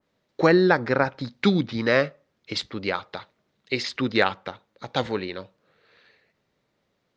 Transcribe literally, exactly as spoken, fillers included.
quella gratitudine è studiata, è studiata a tavolino.